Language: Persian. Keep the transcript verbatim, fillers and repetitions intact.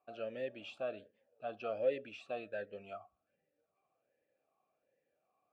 مجامع بیشتری در جاهای بیشتری در دنیا